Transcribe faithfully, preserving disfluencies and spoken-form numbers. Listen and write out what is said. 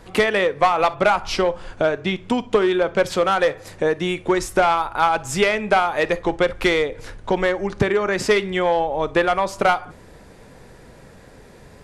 Michele va all'abbraccio eh, di tutto il personale eh, di questa azienda, ed ecco perché, come ulteriore segno della nostra